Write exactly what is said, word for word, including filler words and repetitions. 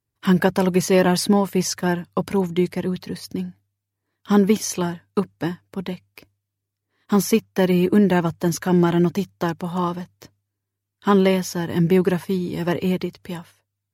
Han katalogiserar småfiskar och provdyker utrustning. Han visslar uppe på däck. Han sitter i undervattenskammaren och tittar på havet. Han läser en biografi över Edith Piaf.